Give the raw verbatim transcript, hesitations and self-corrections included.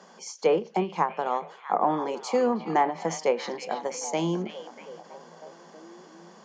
State and capital are only two manifestations of the same